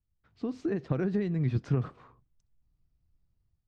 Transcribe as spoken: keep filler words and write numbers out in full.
소스에 절여져 있는 게 좋더라고.